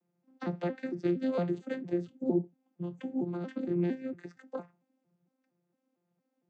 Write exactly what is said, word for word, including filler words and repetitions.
Ataques desde varios frentes, Wu no tuvo más remedio que escapar.